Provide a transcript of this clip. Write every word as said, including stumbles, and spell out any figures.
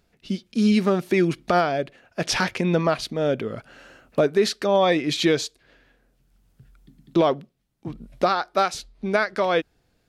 He even feels bad attacking the mass murderer. Like, this guy is just like that. That's that guy